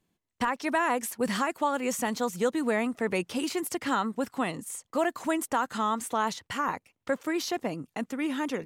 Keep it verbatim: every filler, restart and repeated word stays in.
Pack your bags with high-quality essentials you'll be wearing for vacations to come with Quince. Go to quince.com slash pack for free shipping and three